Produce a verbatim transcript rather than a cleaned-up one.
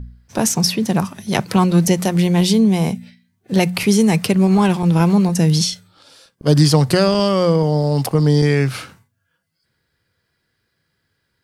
passe ensuite? Alors, il y a plein d'autres étapes, j'imagine, mais la cuisine, à quel moment elle rentre vraiment dans ta vie? Bah, disons que, euh, entre mes...